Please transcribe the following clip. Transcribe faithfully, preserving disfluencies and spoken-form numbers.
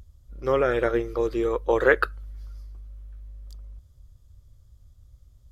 Nola eragingo dio horrek?